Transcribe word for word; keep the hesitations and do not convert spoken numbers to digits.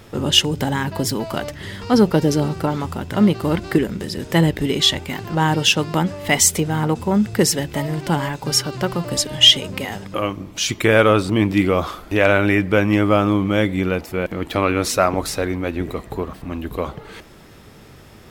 olvasó találkozókat, azokat az alkalmakat, amikor különböző településeken, városokban, fesztiválokon közvetlenül találkozhattak a közönséggel. A siker az mindig a jelenlétben nyilvánul meg, illetve hogyha nagyon számok szerint megyünk, akkor mondjuk a